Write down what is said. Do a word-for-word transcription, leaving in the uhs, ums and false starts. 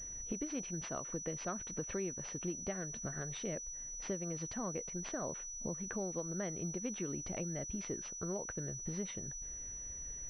He busied himself with this after the three of us had leaped down to the Han ship, serving as a target himself, while he called on the men individually to aim their pieces and lock them in position.